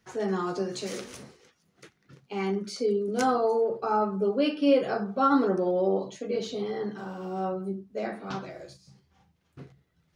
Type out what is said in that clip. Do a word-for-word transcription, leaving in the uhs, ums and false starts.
to the knowledge of the truth, and to know of the wicked, abominable tradition of their fathers.